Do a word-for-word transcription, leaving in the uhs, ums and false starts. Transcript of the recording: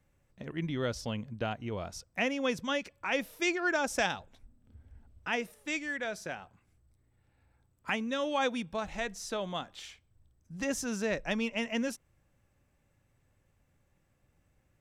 at indie wrestling dot U S. Anyways, Mike, I figured us out. I figured us out. I know why we butt heads so much. This is it. I mean, and, and this...